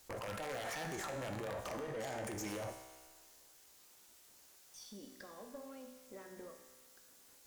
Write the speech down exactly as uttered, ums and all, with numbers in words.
và còn các loài khác thì không làm được. Cậu biết đấy là việc gì không? Chỉ có voi làm được.